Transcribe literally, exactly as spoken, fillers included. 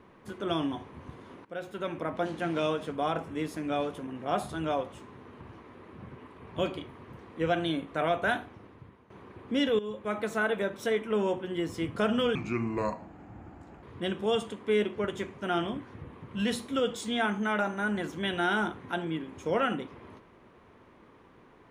పరిస్థితిలో ఉన్నాం. ప్రస్తుతం ప్రపంచం కావచ్చు, భారతదేశం కావచ్చు, మన రాష్ట్రం కావచ్చు. ఓకే, ఇవన్నీ తర్వాత మీరు ఒక్కసారి వెబ్సైట్లో ఓపెన్ చేసి కర్నూలు జిల్లా, నేను పోస్ట్ పేరు కూడా చెప్తున్నాను, లిస్టులు వచ్చినాయి అంటున్నాడు అన్న, నిజమేనా అని మీరు చూడండి.